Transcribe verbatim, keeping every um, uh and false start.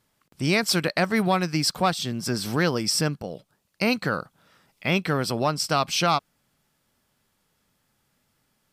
The answer to every one of these questions is really simple. Anchor. Anchor is a one-stop shop